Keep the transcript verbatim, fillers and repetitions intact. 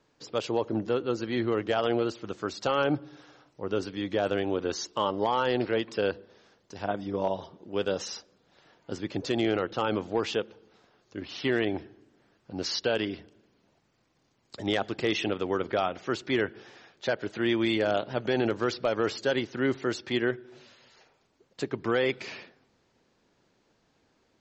Special welcome to those of you who are gathering with us for the first time, or those of you gathering with us online. Great to, to have you all with us as we continue in our time of worship through hearing and the study and the application of the Word of God. First Peter chapter three, we uh, have been in a verse-by-verse study through First Peter. Took a break